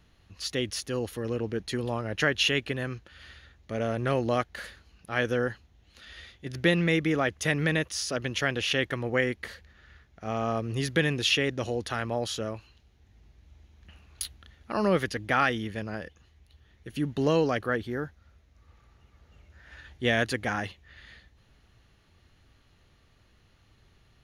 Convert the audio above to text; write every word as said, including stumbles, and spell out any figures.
stayed still for a little bit too long. I tried shaking him, but uh, no luck either. It's been maybe like ten minutes. I've been trying to shake him awake. Um, he's been in the shade the whole time also. I don't know if it's a guy even. I, if you blow like right here. Yeah, it's a guy.